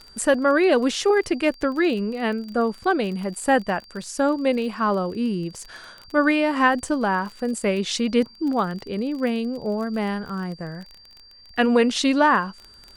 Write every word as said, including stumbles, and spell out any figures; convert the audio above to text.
said Maria was sure to get the ring, and though Fleming had said that for so many Hallow Eves, Maria had to laugh and say she didn't want any ring or man either. And when she laughed,